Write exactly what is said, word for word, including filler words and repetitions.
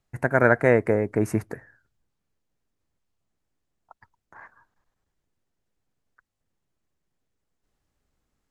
esta carrera que, que, que hiciste?